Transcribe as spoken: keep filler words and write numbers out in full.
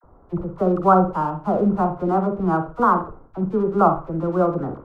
To state Whitehair, her interest in everything else flagged, and she was lost in bewilderment.